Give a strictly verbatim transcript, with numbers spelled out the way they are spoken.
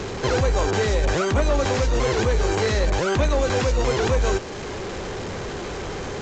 Wiggle, wiggle, yeah. Wiggle, wiggle, wiggle, wiggle, wiggle, yeah. Wiggle, wiggle, wiggle, wiggle, wiggle.